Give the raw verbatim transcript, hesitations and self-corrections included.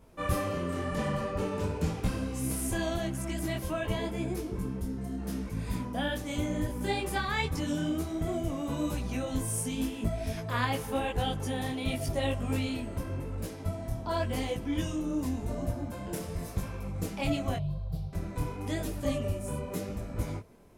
So excuse me for forgetting the little things I do. You'll see I've forgotten if they're green or they're blue. Anyway, the thing is